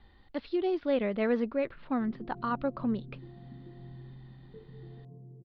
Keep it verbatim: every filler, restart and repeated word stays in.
A few days later, there was a great performance at the Opera Comique.